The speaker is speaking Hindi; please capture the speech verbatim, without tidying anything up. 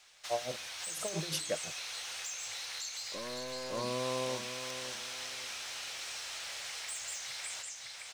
और इसका उद्देश्य क्या था?